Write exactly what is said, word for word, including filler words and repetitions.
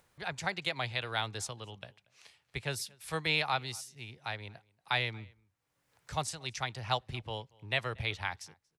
I'm trying to get my head around this a little bit. Because for me, obviously, I mean, I am constantly trying to help people never pay taxes.